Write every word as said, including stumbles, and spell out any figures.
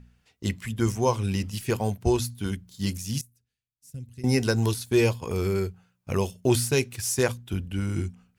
et puis de voir les différents postes qui existent, s'imprégner de l'atmosphère, euh, alors au sec, certes, de